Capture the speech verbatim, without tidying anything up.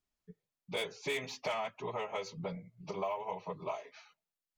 The film starred to her husband, the love of her life.